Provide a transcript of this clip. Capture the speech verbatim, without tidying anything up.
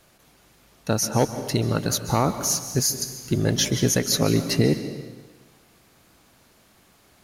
Das Hauptthema des Parks ist die menschliche Sexualität.